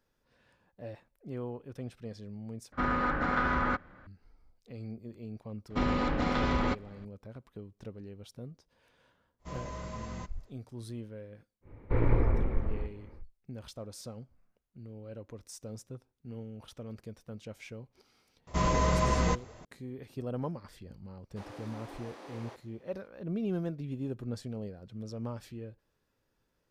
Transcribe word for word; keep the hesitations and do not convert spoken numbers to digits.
É, eu, eu tenho experiências muito em, enquanto trabalhei lá em Inglaterra, porque eu trabalhei bastante. Uh, inclusive, trabalhei na restauração, no aeroporto de Stansted, num restaurante que entretanto já fechou. Que aquilo era uma máfia, uma autêntica máfia, em que era, era minimamente dividida por nacionalidades, mas a máfia